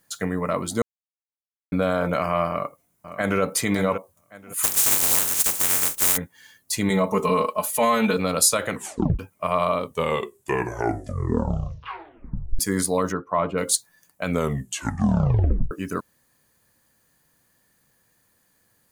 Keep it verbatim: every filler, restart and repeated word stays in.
It's going to be what I was doing. And then uh, ended up teaming up, ended up, doing, teaming up with a, a fund and then a second fund uh, that, that had to these larger projects. And then either